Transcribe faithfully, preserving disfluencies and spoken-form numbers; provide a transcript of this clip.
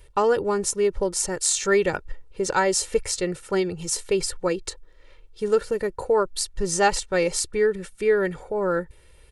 All at once Leopold sat straight up, his eyes fixed and flaming, his face white. He looked like a corpse possessed by a spirit of fear and horror.